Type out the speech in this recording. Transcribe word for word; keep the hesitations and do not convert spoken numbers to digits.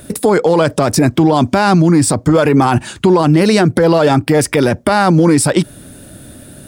Et voi olettaa, että sinne tullaan päämunissa pyörimään, tullaan neljän pelaajan keskelle päämunissa.